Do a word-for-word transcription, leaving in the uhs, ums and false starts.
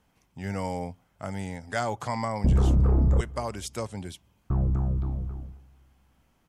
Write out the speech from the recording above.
You know, I mean, a guy will come out and just whip out his stuff and just